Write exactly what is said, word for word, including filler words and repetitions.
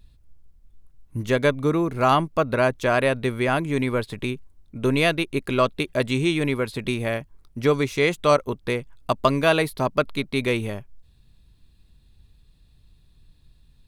ਜਗਤਗੁਰੂ ਰਾਮਭਦਰਾਚਾਰੀਆ ਦਿਵਯਾਂਗ university ਦੁਨੀਆ ਦੀ ਇਕਲੌਤੀ ਅਜਿਹੀ university ਹੈ ਜੋ ਵਿਸ਼ੇਸ਼ ਤੌਰ ਉੱਤੇ ਅਪੰਗਾਂ ਲਈ ਸਥਾਪਤ ਕੀਤੀ ਗਈ ਹੈ।